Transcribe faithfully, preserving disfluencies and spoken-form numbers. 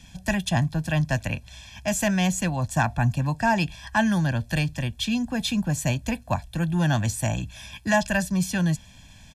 trecentotrentatré. Sms WhatsApp anche vocali al numero tre tre cinque cinque sei tre quattro due nove sei. La trasmissione